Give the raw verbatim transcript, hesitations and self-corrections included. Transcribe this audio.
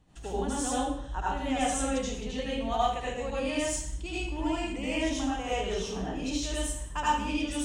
Formação, a premiação é dividida em nove categorias que incluem desde matérias jornalísticas a vídeos